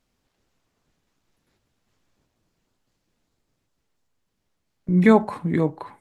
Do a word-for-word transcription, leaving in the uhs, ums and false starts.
Yok yok.